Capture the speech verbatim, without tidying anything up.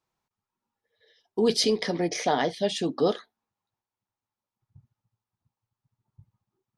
Wyt ti'n cymryd llaeth o siwgr?